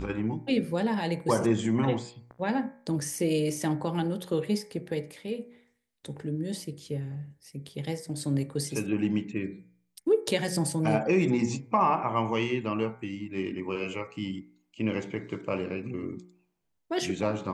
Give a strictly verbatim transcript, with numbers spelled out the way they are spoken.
animaux Oui, voilà, à ou à l'écosystème. des humains Ouais. aussi. Voilà, donc c'est c'est encore un autre risque qui peut être créé. Donc le mieux, c'est qu'il y a- c'est qu'il reste dans son C'est écosystème. de limiter. Oui, qu'il reste dans son Euh, eux, ils écosystème. n'hésitent pas hein, à renvoyer dans leur pays les, les voyageurs qui, qui ne respectent pas les règles Moi, je pense. d'usage